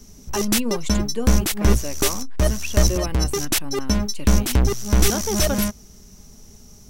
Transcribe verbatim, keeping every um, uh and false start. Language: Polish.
Ale miłość do Witkacego zawsze była naznaczona cierpieniem. No to jest